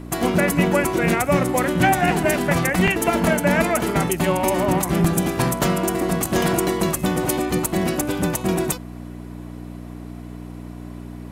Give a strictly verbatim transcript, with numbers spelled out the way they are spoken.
Un técnico entrenador, porque desde pequeñito aprenderlo es la misión.